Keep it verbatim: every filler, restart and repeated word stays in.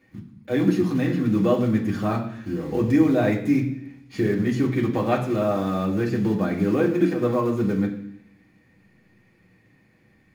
היו משוכנעים שמדובר במתיחה, הודיעו ל-איי טי שמישהו כאילו פרץ לזה שבו בייגר, לא האמינו שהדבר הזה באמת